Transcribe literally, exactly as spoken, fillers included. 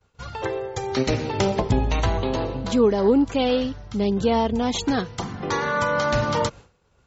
جوړونکی ننګیار ناشنا